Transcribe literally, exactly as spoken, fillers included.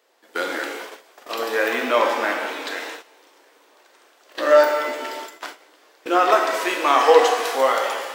Been here? Oh yeah, you know it's not eating. All right. You know, I'd like to feed my horse before I